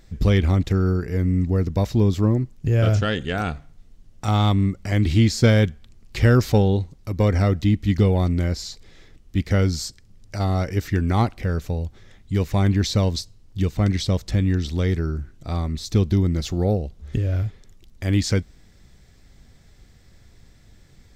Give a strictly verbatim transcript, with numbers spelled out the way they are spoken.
Played Hunter in Where the Buffaloes Roam. Yeah, that's right. Yeah. Um, and he said, careful about how deep you go on this, because uh, if you're not careful, you'll find yourselves you'll find yourself ten years later um, still doing this role. Yeah. And he said,